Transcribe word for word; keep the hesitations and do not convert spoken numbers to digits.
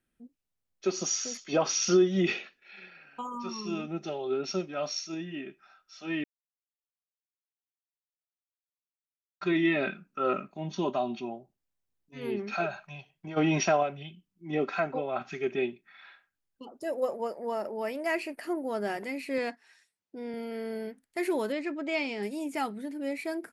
就是比较失意，哦，就是那种人生比较失意，所以课业的工作当中，你嗯。看你你有印象吗？你你有看过吗？这个电影？哦对，我我我我应该是看过的，但是，嗯，但是我对这部电影印象不是特别深刻。